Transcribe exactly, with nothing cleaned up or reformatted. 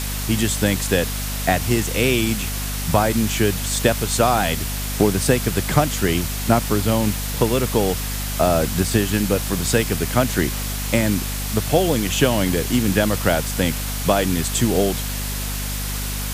He just thinks that at his age, Biden should step aside for the sake of the country, not for his own political uh, decision, but for the sake of the country. And the polling is showing that even Democrats think Biden is too old